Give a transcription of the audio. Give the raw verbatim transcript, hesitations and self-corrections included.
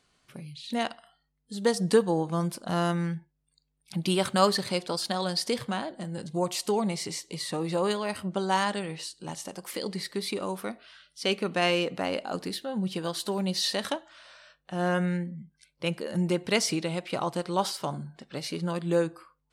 is. Ja, dat is best dubbel, want um, een diagnose geeft al snel een stigma. En het woord stoornis is, is sowieso heel erg beladen. Er is de laatste tijd ook veel discussie over. Zeker bij, bij autisme moet je wel stoornis zeggen. Um, ik denk een depressie, daar heb je altijd last van. Depressie is nooit leuk